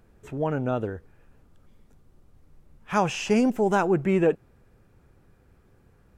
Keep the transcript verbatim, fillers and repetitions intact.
with one another. How shameful that would be that